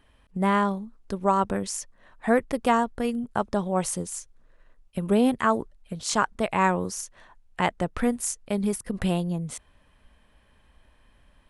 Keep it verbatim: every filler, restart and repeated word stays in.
Now the robbers heard the galloping of the horses, and ran out and shot their arrows at the prince and his companions.